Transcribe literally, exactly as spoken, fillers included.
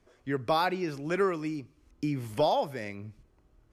Your body is literally evolving